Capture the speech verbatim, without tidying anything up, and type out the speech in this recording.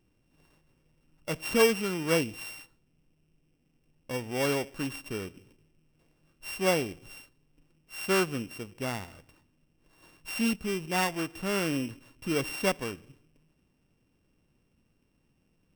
a chosen race, a royal priesthood, slaves, servants of God, sheep who've now returned to a shepherd,